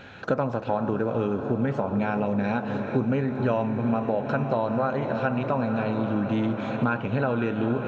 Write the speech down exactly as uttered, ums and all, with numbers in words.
ก็ต้องสะท้อนดูด้วยว่าเออคุณไม่สอนงานเรานะคุณไม่ยอมมาบอกขั้นตอนว่าเอ๊ะขั้นนี้ต้องยังไงอยู่ดีมาถึงให้เราเรียนรู้